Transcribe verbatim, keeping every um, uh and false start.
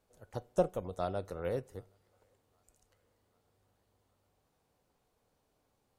अठहत्तर का मुताला कर रहे थे।